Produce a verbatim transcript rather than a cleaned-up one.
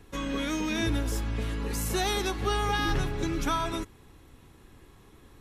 We're winners. They say that we're out of control.